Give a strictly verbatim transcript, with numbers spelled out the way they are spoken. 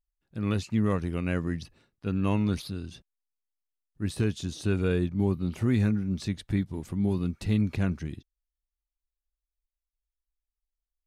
and less neurotic on average than non-listeners. Researchers surveyed more than three hundred six people from more than ten countries.